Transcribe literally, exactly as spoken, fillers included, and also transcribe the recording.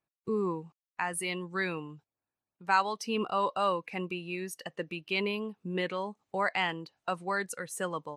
oo, as in room. Vowel team O O can be used at the beginning, middle, or end of words or syllables.